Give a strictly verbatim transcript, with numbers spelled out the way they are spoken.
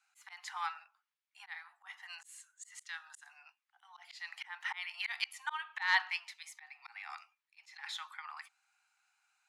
spent on, you know, weapons systems and election campaigning. You know, it's not a bad thing to be spending money on international criminal accounts.